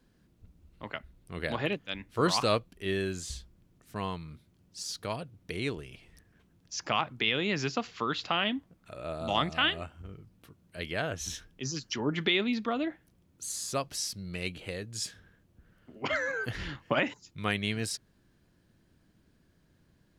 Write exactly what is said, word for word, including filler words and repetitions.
Okay. Okay. We'll hit it then. First Raw. up is from Scott Bailey. Scott Bailey? Is this a first time? Uh, Long time? I guess. Is this George Bailey's brother? Sup, smegheads. What? My name is